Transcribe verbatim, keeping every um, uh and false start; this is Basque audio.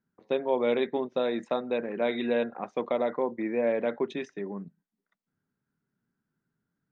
Aurtengo berrikuntza izan den eragileen azokarako bidea erakutsi zigun.